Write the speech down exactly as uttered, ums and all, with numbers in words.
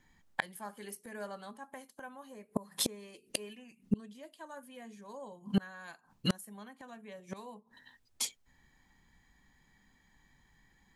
Aí ele fala que ele esperou ela não estar perto pra morrer, porque ele, no dia que ela viajou, na, na semana que ela viajou,